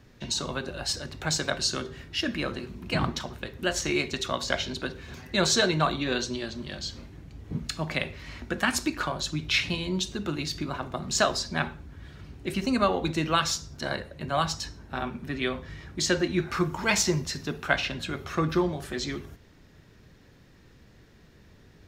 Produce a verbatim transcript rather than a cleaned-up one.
sort of a, a, a depressive episode, should be able to get on top of it. Let's say eight to twelve sessions, but you know, certainly not years and years and years. Okay, but that's because we changed the beliefs people have about themselves. Now, if you think about what we did last uh, in the last um, video, we said that you progress into depression through a prodromal phase. You